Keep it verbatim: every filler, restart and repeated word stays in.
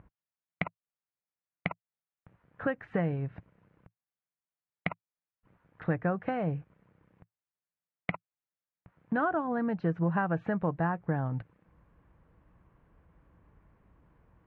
Click Save. Click OK. Not all images will have a simple background.